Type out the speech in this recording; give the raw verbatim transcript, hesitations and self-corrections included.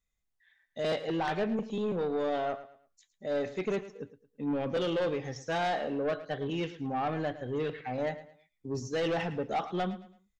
آه، اللي عجبني فيه هو آه، فكرة المعضلة اللي هو بيحسها، اللي هو التغيير في المعاملة، تغيير الحياة، وإزاي الواحد بيتأقلم